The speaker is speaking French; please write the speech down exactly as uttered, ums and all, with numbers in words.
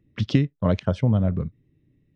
impliqué dans la création d'un album.